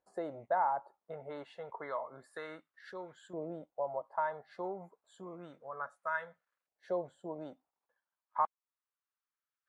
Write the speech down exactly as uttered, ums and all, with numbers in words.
say bat in Haitian Creole. You say chauve-souris one more time. Chauve-souris. One last time. Chauve-souris.